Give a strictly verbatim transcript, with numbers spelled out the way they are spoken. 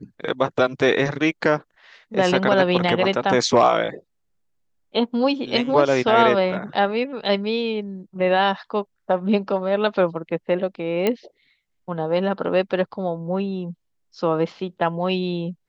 Es bastante, es rica La esa lengua a la carne porque es vinagreta. bastante suave. Es muy, es Lengua muy a la suave. vinagreta. A mí, a mí me da asco también comerla, pero porque sé lo que es. Una vez la probé, pero es como muy suavecita, muy.